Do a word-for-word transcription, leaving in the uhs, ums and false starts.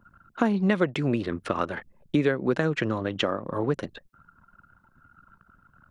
I never do meet him, Father, either without your knowledge or, or with it.